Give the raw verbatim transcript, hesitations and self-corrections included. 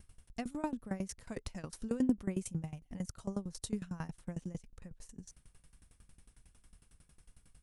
Everard Grey's coat-tails flew in the breeze he made, and his collar was too high for athletic purposes.